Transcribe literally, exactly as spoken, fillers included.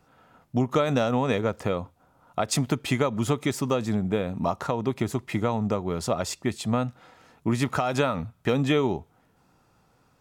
물가에 내놓은 애 같아요. 아침부터 비가 무섭게 쏟아지는데 마카오도 계속 비가 온다고 해서 아쉽겠지만 우리 집 가장 변재우